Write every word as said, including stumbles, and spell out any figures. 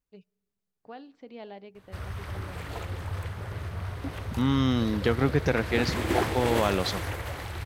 Es- ¿Cuál sería el área que te, a ti te ayuda más? Mm, yo creo que te refieres un poco a los ojos.